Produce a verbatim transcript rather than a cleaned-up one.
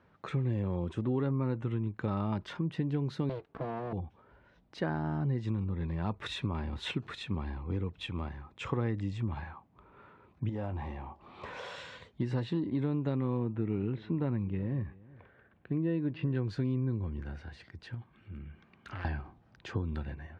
그러네요. 저도 오랜만에 들으니까 참 진정성 있고 짠해지는 노래네요. 아프지 마요. 슬프지 마요. 외롭지 마요. 초라해지지 마요. 미안해요. 이 사실 이런 단어들을 쓴다는 게 굉장히 그 진정성이 있는 겁니다. 사실 그렇죠? 음. 아유, 좋은 노래네요.